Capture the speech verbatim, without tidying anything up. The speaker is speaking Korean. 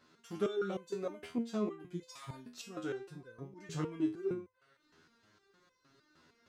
두 달 남짓 남은 평창올림픽 잘 치러져야 할 텐데요. 우리 젊은이들은